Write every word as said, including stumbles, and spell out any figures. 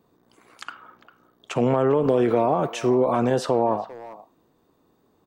정말로 너희가 주 안에서와